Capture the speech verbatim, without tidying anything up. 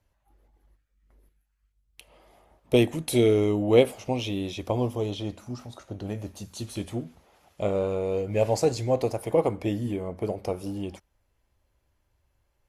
Bah écoute, euh, ouais, franchement, j'ai j'ai pas mal voyagé et tout. Je pense que je peux te donner des petits tips et tout. Euh, mais avant ça, dis-moi, toi, t'as fait quoi comme pays euh, un peu dans ta vie et tout?